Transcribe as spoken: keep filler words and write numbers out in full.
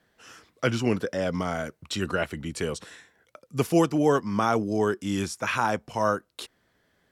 I just wanted to add my geographic details. The fourth ward, my ward, is the Hyde Park